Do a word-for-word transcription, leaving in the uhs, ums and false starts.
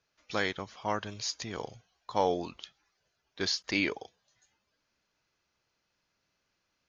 Plate of hardened steel, called the stele.